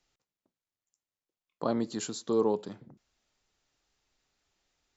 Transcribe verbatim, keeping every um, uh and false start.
памяти шестой роты